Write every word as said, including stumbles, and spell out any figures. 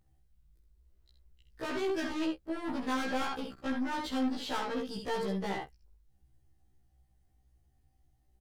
कदें कदें ऊग नां दा इक पंजवां छंद शामल कीता जंदा है।